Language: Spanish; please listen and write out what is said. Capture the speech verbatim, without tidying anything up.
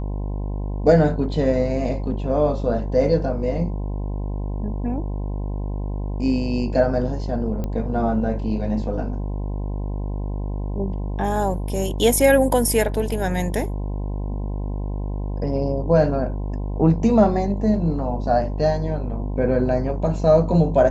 Bueno, escuché, escucho Soda Stereo también Ujú. y Caramelos de Cianuro, que es una banda aquí venezolana. Mm. Ah, ok. ¿Y has ido a algún concierto últimamente? Eh, bueno, últimamente no, o sea, este año no, pero el año pasado como para